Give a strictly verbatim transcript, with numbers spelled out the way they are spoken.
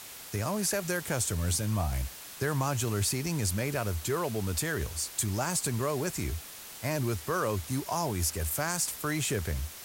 They always have their customers in mind. Their modular seating is made out of durable materials to last and grow with you. And with Burrow, you always get fast, free shipping.